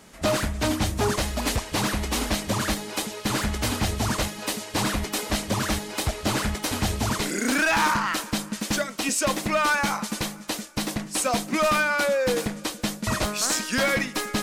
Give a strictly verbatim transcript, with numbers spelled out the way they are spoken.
Ra! Junkie supplier, supplier, eh? Scary.